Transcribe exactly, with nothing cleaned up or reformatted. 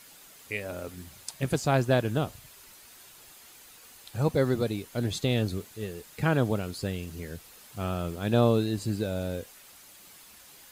um, emphasize that enough. I hope everybody understands what, uh, kind of what I'm saying here. Um, I know this is a